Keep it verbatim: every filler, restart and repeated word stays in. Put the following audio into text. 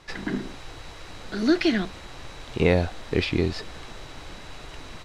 Look at him. Yeah, there she is.